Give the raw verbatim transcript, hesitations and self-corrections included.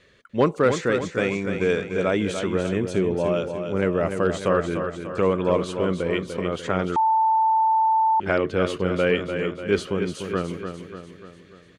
One frustrating thing that, that I used to run into a lot whenever I first started throwing a lot of swim baits, when I was trying to paddle tail swim bait, you know, this one's from